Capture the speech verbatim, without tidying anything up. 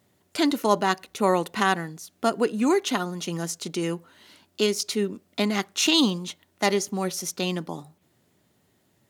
tend to fall back to our old patterns. But what you're challenging us to do is to enact change that is more sustainable.